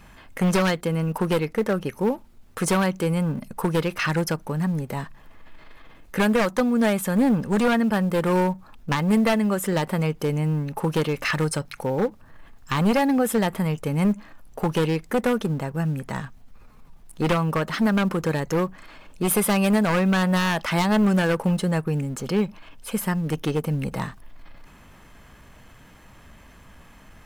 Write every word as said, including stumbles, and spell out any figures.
긍정할 때는 고개를 끄덕이고 부정할 때는 고개를 가로젓곤 합니다. 그런데 어떤 문화에서는 우리와는 반대로 맞는다는 것을 나타낼 때는 고개를 가로젓고 아니라는 것을 나타낼 때는 고개를 끄덕인다고 합니다. 이런 것 하나만 보더라도 이 세상에는 얼마나 다양한 문화가 공존하고 있는지를 새삼 느끼게 됩니다.